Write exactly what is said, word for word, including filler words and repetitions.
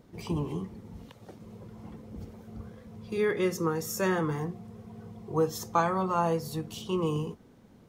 zucchini. Here is my salmon with spiralized zucchini.